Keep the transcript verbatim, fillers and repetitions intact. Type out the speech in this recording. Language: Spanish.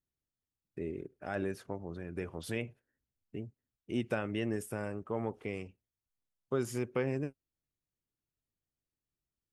de Alex Juan José, de José, ¿sí? Y también están como que, pues se pueden